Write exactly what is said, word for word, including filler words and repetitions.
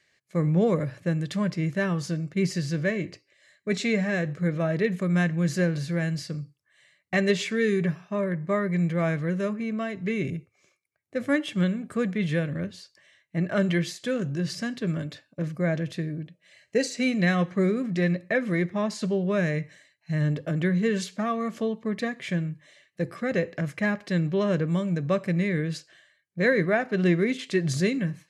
for more than the twenty thousand pieces of eight which he had provided for mademoiselle's ransom, and the shrewd, hard bargain-driver though he might be, the Frenchman could be generous, and understood the sentiment of gratitude. This he now proved in every possible way, and under his powerful protection, the credit of Captain Blood among the buccaneers very rapidly reached its zenith.